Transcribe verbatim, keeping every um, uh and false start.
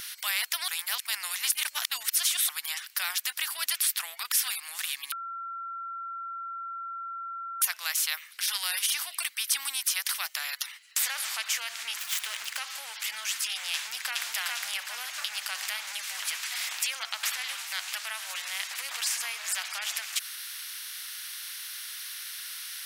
Поэтому принял меню продукции сегодня. Каждый приходит строго к своему времени. Согласие. Желающих укрепить иммунитет хватает. Сразу хочу отметить, что никакого принуждения никогда не было и никогда не будет. Дело абсолютно добровольное. Выбор стоит за каждым.